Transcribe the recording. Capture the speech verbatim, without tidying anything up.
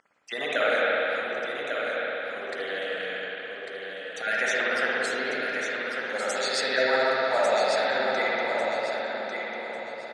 Tiene que haber, tiene que haber, porque, porque sabes que siempre se consigue, sabes que siempre se consigue. Hasta si sería bueno, o hasta si se hace un tiempo, hasta si se hace un tiempo.